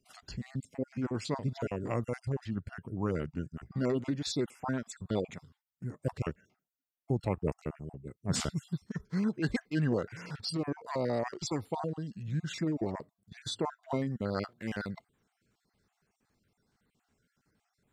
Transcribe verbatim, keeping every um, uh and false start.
ten forty or something? Yeah, uh, they told you to pick red, didn't they? No, they just said France or Belgium. Yeah, okay. We'll talk about that in a little bit. Okay. Anyway, so uh, so finally you show up, you start playing that, and